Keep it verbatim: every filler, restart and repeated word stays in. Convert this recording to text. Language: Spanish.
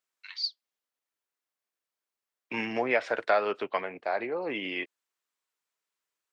Muy acertado tu comentario y